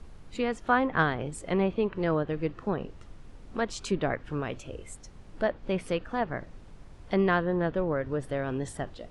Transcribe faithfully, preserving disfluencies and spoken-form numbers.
She has fine eyes, and I think no other good point. Much too dark for my taste, but they say clever, and not another word was there on the subject.